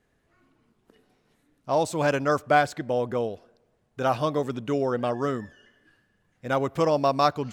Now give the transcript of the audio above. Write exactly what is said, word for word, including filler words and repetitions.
I also had a Nerf basketball goal that I hung over the door in my room. And I would put on my Michael